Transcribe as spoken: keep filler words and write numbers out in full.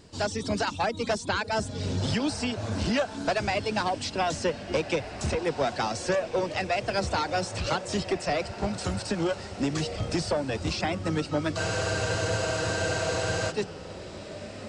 Das ist unser heutiger Stargast, Jussi, hier bei der Meidlinger Hauptstraße, Ecke Zelleborgasse. Und ein weiterer Stargast hat sich gezeigt, Punkt fünfzehn Uhr, nämlich die Sonne. Die scheint nämlich momentan...